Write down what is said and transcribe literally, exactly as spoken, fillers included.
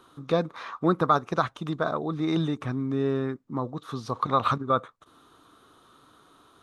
بجد. وانت بعد كده احكي لي بقى، قول لي ايه اللي كان آه، موجود في الذاكره لحد دلوقتي.